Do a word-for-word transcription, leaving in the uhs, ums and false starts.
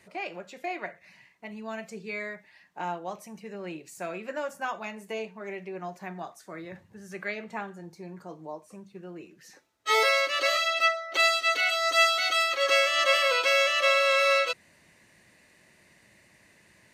okay, what's your favorite? And he wanted to hear uh, Waltzing Through the Leaves. So even though it's not Wednesday, we're going to do an old-time waltz for you. This is a Graham Townsend tune called Waltzing Through the Leaves.